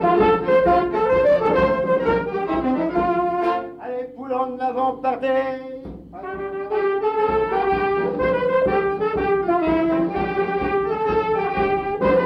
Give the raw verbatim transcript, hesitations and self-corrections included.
Allez, poule en avant, partez.